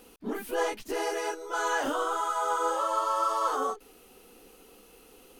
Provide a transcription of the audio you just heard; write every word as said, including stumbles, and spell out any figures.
reflected in my heart.